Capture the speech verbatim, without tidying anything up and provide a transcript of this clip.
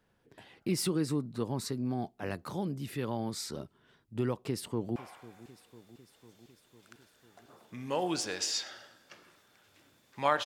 Et ce réseau de renseignement a la grande différence de l'orchestre rouge. Moses marched